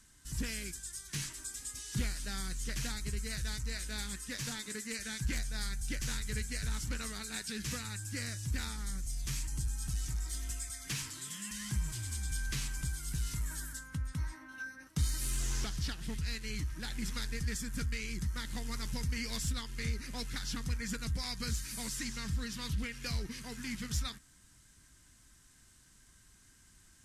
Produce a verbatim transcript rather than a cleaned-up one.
Take. Get down, get down, get it, get down, get down, get down, get it, get down, get down, get down, get it, get down, spin around like James Brown, get down. Back chat from any, like these man didn't listen to me. Man can't run up on me or slump me. I'll catch him when he's in the barbers. I'll see man through his man's window. I'll leave him slump.